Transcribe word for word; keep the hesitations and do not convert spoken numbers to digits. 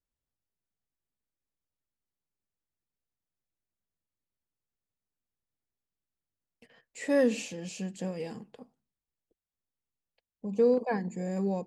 确实是这样的。我就感觉我